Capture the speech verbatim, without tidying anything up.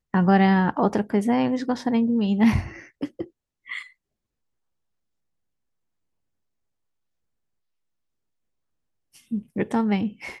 Agora, outra coisa é eles gostarem de mim, né? Eu também.